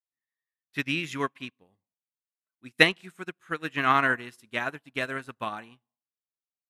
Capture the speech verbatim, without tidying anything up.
To these your people, we thank you for the privilege and honor it is to gather together as a body